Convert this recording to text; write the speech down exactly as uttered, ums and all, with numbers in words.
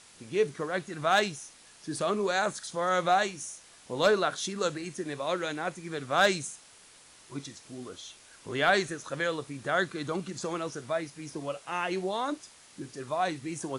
to give correct advice to someone who asks for advice. Not to give advice which is foolish. Don't give someone else advice based on what I want. You have to advise based on what